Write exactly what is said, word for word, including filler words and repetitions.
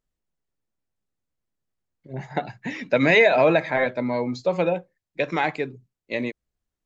طب ما هي، اقول لك حاجه، طب ما هو مصطفى ده جت معاه كده يعني.